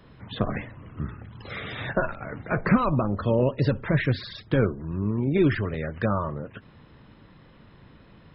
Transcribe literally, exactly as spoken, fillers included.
Sorry. Uh, a carbuncle is a precious stone, usually a garnet.